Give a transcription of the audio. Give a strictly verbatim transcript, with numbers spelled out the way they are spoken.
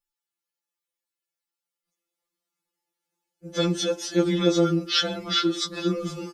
Dann setzte er wieder sein schelmisches Grinsen